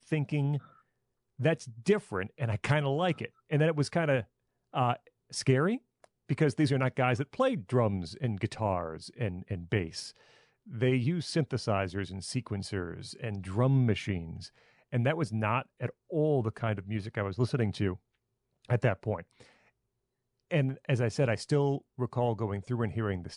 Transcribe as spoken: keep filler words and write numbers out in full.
thinking that's different, and I kind of like it. And then it was kind of uh, scary because these are not guys that played drums and guitars and, and bass. They use synthesizers and sequencers and drum machines, and that was not at all the kind of music I was listening to at that point. And as I said, I still recall going through and hearing the